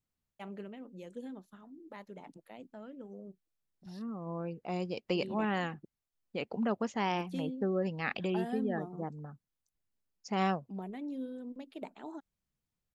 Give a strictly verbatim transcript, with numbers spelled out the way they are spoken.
trăm ki lô mét một giờ cứ thế mà phóng, ba tôi đạp một cái tới luôn. Đó rồi, ê, vậy tiện Đi quá đã. à. Vậy cũng đâu có Vậy xa, ngày chứ xưa thì ngại đi chứ ê giờ mà dành mà. Sao? mà nó như mấy cái đảo thôi.